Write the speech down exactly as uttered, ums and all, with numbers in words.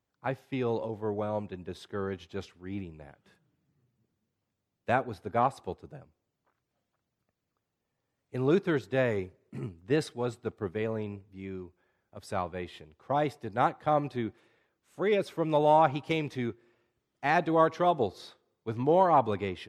I feel overwhelmed and discouraged just reading that. That was the gospel to them. In Luther's day, this was the prevailing view of salvation. Christ did not come to free us from the law. He came to add to our troubles with more obligations.